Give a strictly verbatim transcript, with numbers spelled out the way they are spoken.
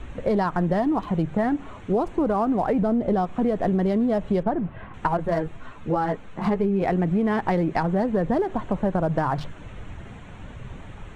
إلى عندان وحريتان وصوران وأيضا إلى قرية المريمية في غرب أعزاز، وهذه المدينة أي أعزاز لا زالت تحت سيطرة داعش.